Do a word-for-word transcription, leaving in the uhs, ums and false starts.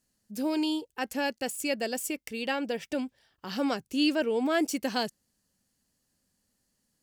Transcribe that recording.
धोनी अथ तस्य दलस्य क्रीडां द्रष्टुम् अहम् अतीव रोमाञ्चितः अस्मि।